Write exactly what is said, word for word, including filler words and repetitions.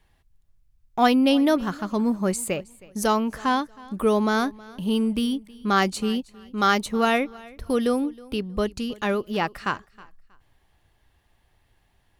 অন্যান্য ভাষাসমূহ হৈছে জংখা, গ্ৰোমা, হিন্দী, মাঝি, মাঝৱাৰ, থুলুঙ, তিব্বতী আৰু য়াখা।